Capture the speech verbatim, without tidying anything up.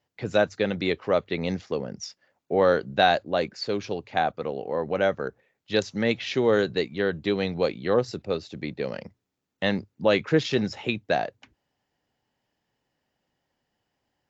because that's going to be a corrupting influence, or that like social capital or whatever. Just make sure that you're doing what you're supposed to be doing. And like Christians hate that.